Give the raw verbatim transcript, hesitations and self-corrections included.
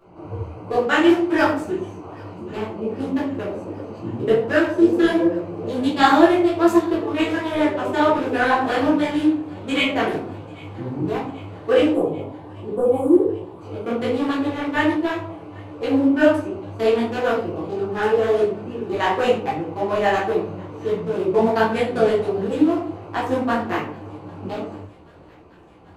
Compare proxies. Los proxies son indicadores de cosas que ocurrieron en el pasado, pero que no las podemos medir directamente. ¿Ya? Por ejemplo, el contenido de materia orgánica es un proxy sedimentológico que nos habla de, de la cuenca, de cómo era la cuenca, ¿cierto? De cómo cambiar todo el comunismo hacia un pantano. ¿Ya?